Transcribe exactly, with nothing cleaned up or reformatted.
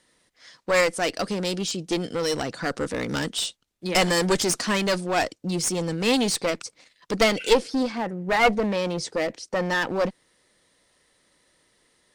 where it's like, okay, maybe she didn't really like Harper very much. Yeah. And then, which is kind of what you see in the manuscript. But then if he had read the manuscript, then that would